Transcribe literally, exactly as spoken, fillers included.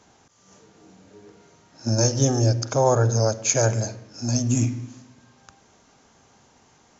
найди мне от кого родила чарли найди